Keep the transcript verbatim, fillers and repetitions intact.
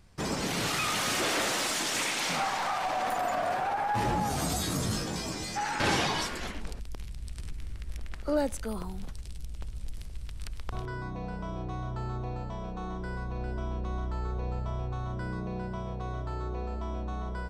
Let's go home.